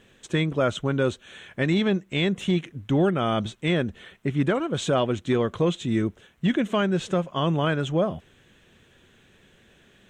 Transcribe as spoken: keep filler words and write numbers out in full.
stained glass windows, and even antique doorknobs. And if you don't have a salvage dealer close to you, you can find this stuff online as well.